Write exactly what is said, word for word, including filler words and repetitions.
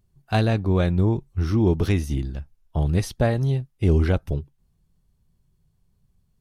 Alagoano joue au Brésil, en Espagne et au Japon.